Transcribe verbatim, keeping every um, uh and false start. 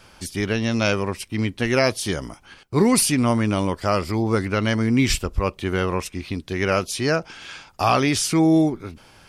insistiranje na evropskim integracijama. Rusi nominalno kažu uvek da nemaju ništa protiv evropskih integracija, ali su